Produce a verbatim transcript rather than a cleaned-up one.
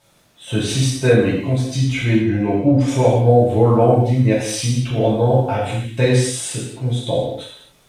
Ce système est constitué d'une roue formant volant d'inertie tournant à vitesse constante.